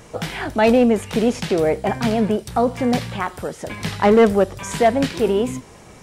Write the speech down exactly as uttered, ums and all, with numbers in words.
My name is Kitty Stewart, and I am the ultimate cat person. I live with seven kitties,